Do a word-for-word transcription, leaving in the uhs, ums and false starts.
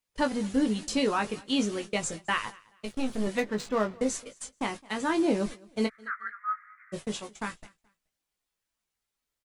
Coveted booty, too, I could easily guess at that. It came from the vicar's store of biscuits, kept, as I knew, in official traffic.